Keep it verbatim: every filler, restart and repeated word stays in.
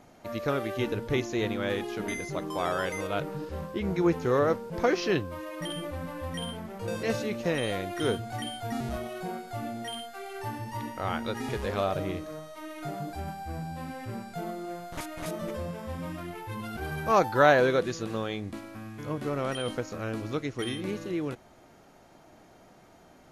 if you come over here to the P C anyway, it should be just like fire red and all that. You can withdraw a potion. Yes, you can. Good. Alright, let's get the hell out of here. Oh, great, we got this annoying. Oh, John, I know Professor Owen was looking for you. He said he wanted.